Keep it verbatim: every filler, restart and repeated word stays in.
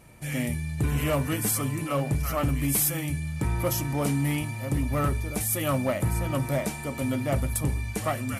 thing. Young rich, so you know, trying to be seen. Crush your boy mean, every word that I say I'm wax, and I'm back up in the laboratory, fighting